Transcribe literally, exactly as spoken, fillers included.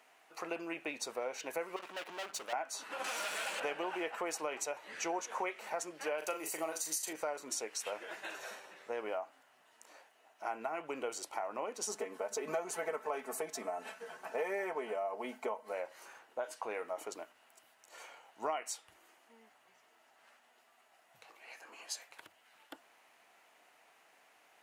preliminary beta version. If everybody can make a note of that, there will be a quiz later. George Quick hasn't uh, done anything on it since two thousand six, though. There we are. And now Windows is paranoid. This is getting better. It knows we're going to play Graffiti Man. There we are. We got there. That's clear enough, isn't it? Right. Can you hear the music?